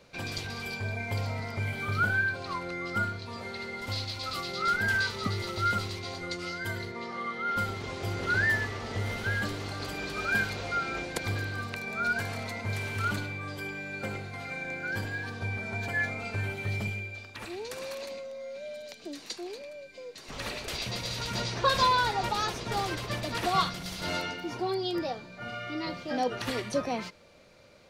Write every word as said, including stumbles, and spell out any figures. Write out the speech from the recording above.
No, it's okay.